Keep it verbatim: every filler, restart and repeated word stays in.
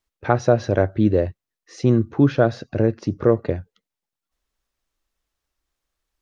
Pasas rapide, sin puŝas reciproke.